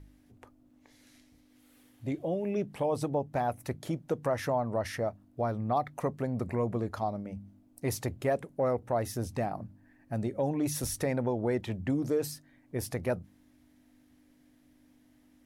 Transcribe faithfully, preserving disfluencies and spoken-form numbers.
The only plausible path to keep the pressure on Russia while not crippling the global economy is to get oil prices down. And the only sustainable way to do this is to get